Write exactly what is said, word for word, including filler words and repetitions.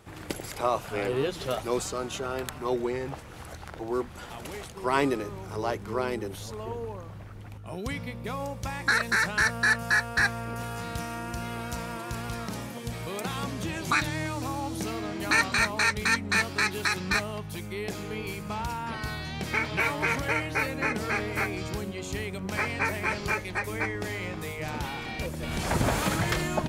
It's tough, man. It is tough. No sunshine, no wind, but we're grinding it. I like grinding. We could go back in time, but I'm just down home southern yard. I don't need nothing, just enough to get me by. No praise in her age when you shake a man's hand looking square in the eye. A real